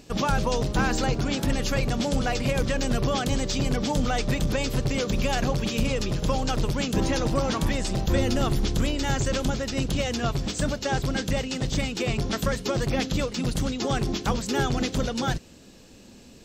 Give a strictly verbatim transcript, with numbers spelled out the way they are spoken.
The Bible, eyes like green penetrating the moonlight, hair done in a bun, energy in the room like Big Bang for theory. God hoping you hear me, phone out the ring to tell the world I'm busy. Fair enough, green eyes said her mother didn't care enough. Sympathize when her daddy in the chain gang. Her first brother got killed, he was twenty-one. I was nine when they put Lamont